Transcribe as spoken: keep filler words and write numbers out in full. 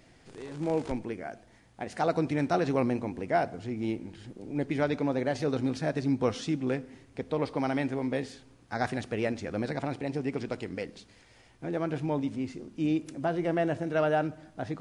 És molt complicat. A escala continental és igualment complicat. O sigui, un episodi com el de Grècia el dos mil set és impossible que tots els comandaments de bombers agafin experiència. Només agafen experiència el dia que els toqui amb ells. Llavors és molt difícil. I bàsicament estem treballant la